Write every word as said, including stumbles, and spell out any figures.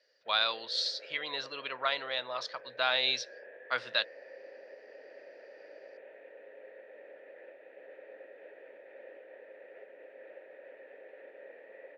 Wales, hearing there's a little bit of rain around the last couple of days. Hopefully that